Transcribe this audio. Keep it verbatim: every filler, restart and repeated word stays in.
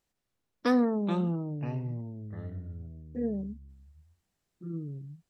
ううん。うん。ん。うん。うん。